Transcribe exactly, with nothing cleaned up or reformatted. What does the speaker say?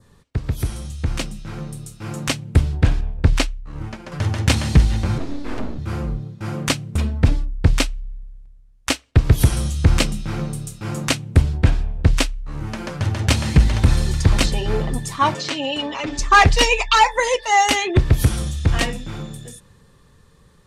I'm touching, I'm touching everything! I'm